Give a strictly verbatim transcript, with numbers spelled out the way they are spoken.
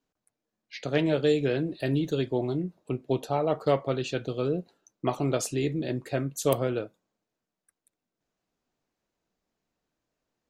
Strenge Regeln, Erniedrigungen und brutaler körperlicher Drill machen das Leben im Camp zur Hölle.